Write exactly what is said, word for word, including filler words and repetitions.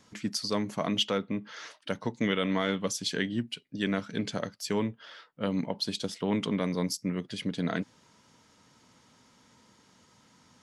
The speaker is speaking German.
irgendwie zusammen veranstalten. Da gucken wir dann mal, was sich ergibt, je nach Interaktion, ähm, ob sich das lohnt und ansonsten wirklich mit den Ein